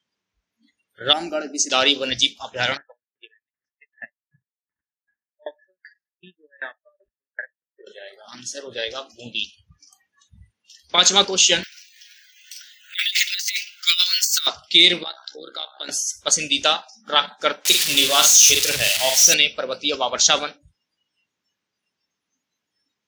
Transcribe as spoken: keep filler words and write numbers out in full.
रामगढ़ विषधारी वन्यजीव अभ्यारण्य हो जाएगा, आंसर हो जाएगा बूंदी। पांचवा क्वेश्चन, कौन सा केर व थोर का पसंदीदा प्राकृतिक निवास क्षेत्र है? ऑप्शन ए पर्वतीय वावर्षा वन,